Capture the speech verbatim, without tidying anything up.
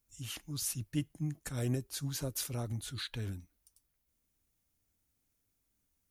Ich muss Sie bitten, keine Zusatzfragen zu stellen.